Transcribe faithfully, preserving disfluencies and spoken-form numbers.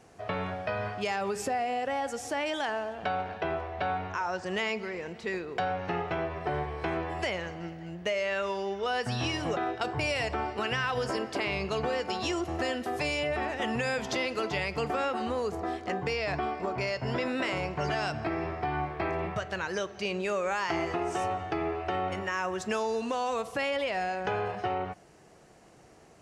Yeah, I was sad as a sailor, I was an angry one too. Then there was you, appeared when I was entangled with youth and fear. And nerves jingle jangled, vermouth and beer were getting me mangled up. But then I looked in your eyes, and I was no more a failure.